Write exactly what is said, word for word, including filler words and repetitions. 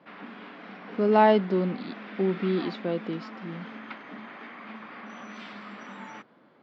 Gulai Daun Ubi is very tasty.